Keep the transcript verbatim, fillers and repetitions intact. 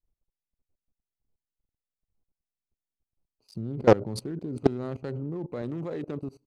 Sim, cara, com certeza. Fazer na chácara do meu pai. Não vai tantas